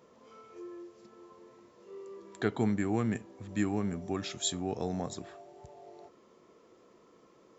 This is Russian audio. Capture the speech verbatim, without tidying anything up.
в каком биоме в биоме больше всего алмазов